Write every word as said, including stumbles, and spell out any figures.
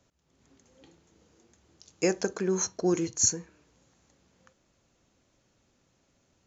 это клюв курицы